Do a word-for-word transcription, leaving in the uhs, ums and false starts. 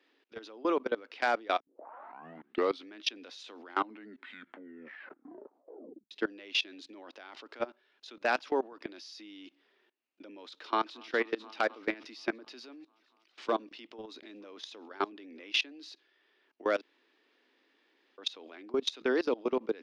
there's a little bit of a caveat. It does mention the surrounding peoples, Eastern nations, North Africa. So that's where we're going to see the most concentrated type of anti-Semitism from peoples in those surrounding nations, whereas universal language. So there is a little bit of